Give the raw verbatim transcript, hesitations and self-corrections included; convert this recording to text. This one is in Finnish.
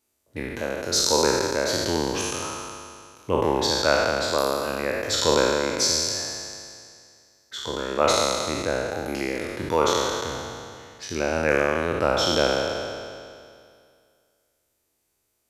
Nimittäin Skove pitäisi tunnustaa. Lopullisen päättämisvallan jätti Skovelle itselleen. Skove ei vastannut mitään, kun Villiers otti pois laittomaan, sillä hänellä oli jotain sydämellä.